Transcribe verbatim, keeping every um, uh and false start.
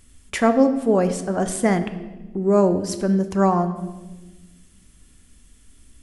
Troubled voice of assent rose from the throng.